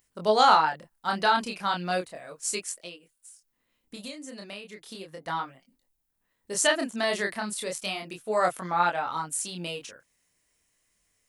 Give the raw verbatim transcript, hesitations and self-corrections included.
The ballade, Andante con moto, six eighths, begins in the major key of the dominant. The seventh measure comes to a stand before a fermata on C major.